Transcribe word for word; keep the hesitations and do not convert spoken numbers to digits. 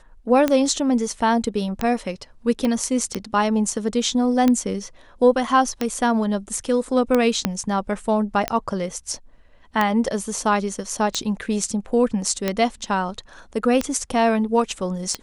Where the instrument is found to be imperfect, we can assist it by means of additional lenses or perhaps by some one of the skillful operations now performed by oculists. And, as the sight is of such increased importance to a deaf child, the greatest care and watchfulness